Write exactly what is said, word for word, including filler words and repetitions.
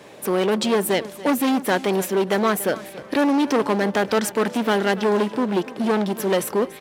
Elogieze. O zeiță a tenisului de masă. Renumitul comentator sportiv al radioului public, Ion Ghițulescu,